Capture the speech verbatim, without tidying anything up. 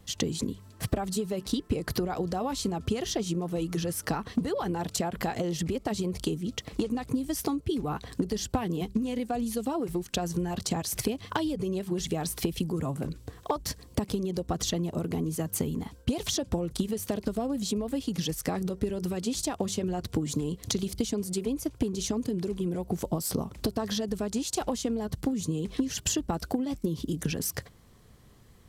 mężczyźni. Wprawdzie w ekipie, która udała się na pierwsze zimowe igrzyska, była narciarka Elżbieta Ziętkiewicz, jednak nie wystąpiła, gdyż panie nie rywalizowały wówczas w narciarstwie, a jedynie w łyżwiarstwie figurowym. Ot takie niedopatrzenie organizacyjne. Pierwsze Polki wystartowały w zimowych igrzyskach dopiero dwadzieścia osiem lat później, czyli w tysiąc dziewięćset pięćdziesiątym drugim roku w Oslo. To także dwadzieścia osiem lat później niż w przypadku letnich igrzysk.